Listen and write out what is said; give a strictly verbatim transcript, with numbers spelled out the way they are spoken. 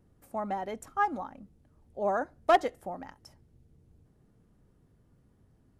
formatted timeline or budget format.